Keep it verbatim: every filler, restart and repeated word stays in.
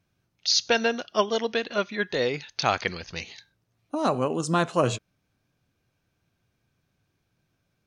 spending a little bit of your day talking with me. Oh, well, it was my pleasure.